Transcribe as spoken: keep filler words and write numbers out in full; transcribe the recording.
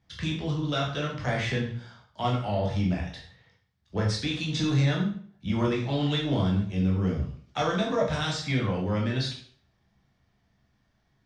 people who left an impression on all he met. When speaking to him, you were the only one in the room. I remember a past funeral where a minister